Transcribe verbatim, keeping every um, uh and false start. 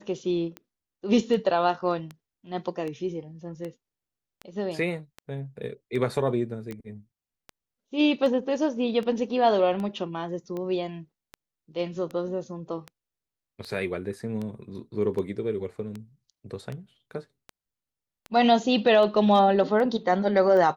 que sí tuviste trabajo en una época difícil, entonces, eso bien. Sí, sí, eh, y pasó rapidito, así que Sí, pues hasta eso sí, yo pensé que iba a durar mucho más, estuvo bien denso todo ese asunto. o sea, igual decimos, du- duró poquito, pero igual fueron dos años casi. Bueno, sí, pero como lo fueron quitando luego de a